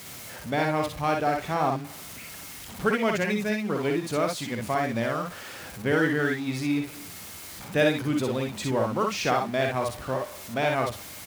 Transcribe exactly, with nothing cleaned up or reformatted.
madhouse pod dot com. Pretty much anything related to us you can find there. Very, very easy. That includes a link to our merch shop, Madhouse Pro, Madhouse